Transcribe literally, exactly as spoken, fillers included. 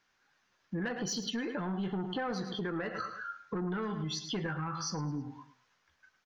Le lac est situé à environ quinze kilomètres au nord du Skeiðarársandur.